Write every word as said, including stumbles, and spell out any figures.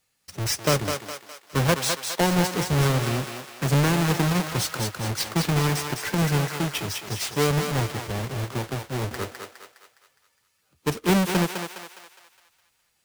and study, perhaps almost as narrowly as a man with a microscope might scrutinize the crimson creatures that swarm and multiply in a group of water. With infinite